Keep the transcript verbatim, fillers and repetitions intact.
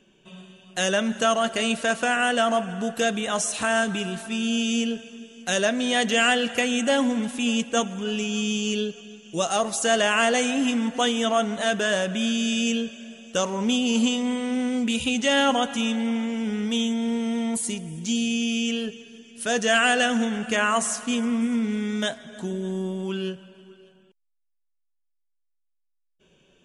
ألم تر كيف فعل ربك بأصحاب الفيل ألم يجعل كيدهم في تضليل وأرسل عليهم طيرا أبابيل ترميهم بحجارة من سجيل فجعلهم كعصف مأكول